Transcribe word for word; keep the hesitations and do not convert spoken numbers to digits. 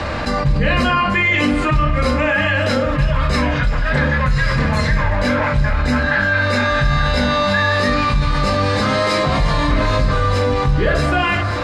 Can I be in stronger man? Yes, I